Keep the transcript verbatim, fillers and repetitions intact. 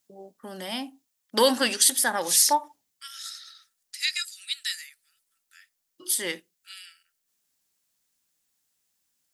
오, 그러네. 넌 그 육십 살 하고 싶어? 되게 고민되네, 이거. 그치? 음.